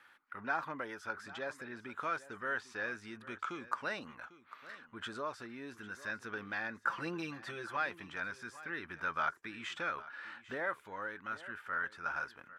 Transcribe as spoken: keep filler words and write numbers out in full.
Rav Nachman Bar Yitzchak suggested it is because the verse says Yidbeku, cling, which is also used in the sense of a man clinging to his wife in Genesis three, V'davak B'ishto. Therefore, it must refer to the husband.